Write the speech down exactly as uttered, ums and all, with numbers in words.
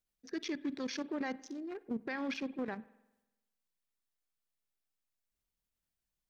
Est-ce que tu es plutôt chocolatine ou pain au chocolat?